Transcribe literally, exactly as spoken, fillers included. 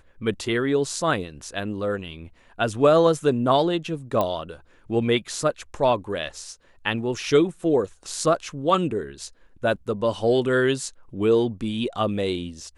material science and learning, as well as the knowledge of God, will make such progress and will show forth such wonders that the beholders will be amazed.